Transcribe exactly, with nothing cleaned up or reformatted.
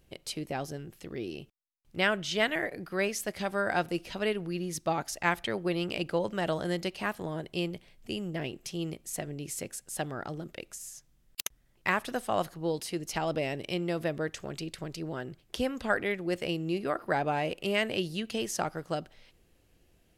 two thousand three. Now, Jenner graced the cover of the coveted Wheaties box after winning a gold medal in the decathlon in the nineteen seventy-six Summer Olympics. After the fall of Kabul to the Taliban in November twenty twenty-one, Kim partnered with a New York rabbi and a U K soccer club